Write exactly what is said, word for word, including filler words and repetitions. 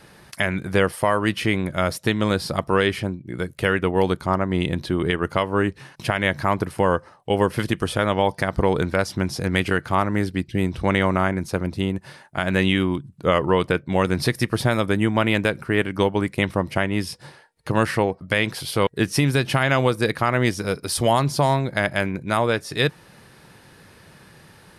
And their far-reaching uh, stimulus operation that carried the world economy into a recovery. China accounted for over fifty percent of all capital investments in major economies between twenty oh nine and seventeen. Uh, and then you uh, wrote that more than sixty percent of the new money and debt created globally came from Chinese commercial banks. So it seems that China was the economy's uh, swan song, and now that's it.